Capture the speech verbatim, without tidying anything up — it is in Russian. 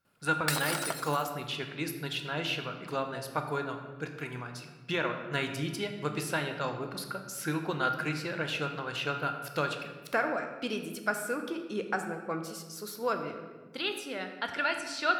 Запоминайте классный чек-лист начинающего и, главное, спокойного предпринимателя. Первое. Найдите в описании этого выпуска ссылку на открытие расчетного счета в точке. Второе. Перейдите по ссылке и ознакомьтесь с условиями. Третье. Открывайте счет